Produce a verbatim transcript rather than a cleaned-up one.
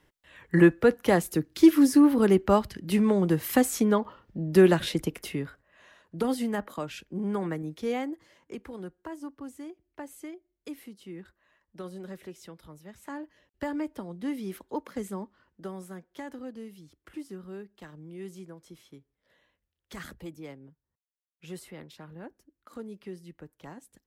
le podcast qui vous ouvre les portes du monde fascinant de l'architecture, dans une approche non manichéenne et pour ne pas opposer passé et futur, dans une réflexion transversale permettant de vivre au présent dans un cadre de vie plus heureux car mieux identifié. Carpe diem. Je suis Anne-Charlotte, chroniqueuse du podcast